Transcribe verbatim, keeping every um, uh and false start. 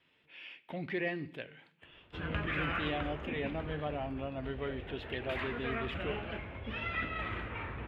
konkurrenter. Så vi ville inte gärna träna med varandra när vi var ute och spelade Davis Cup.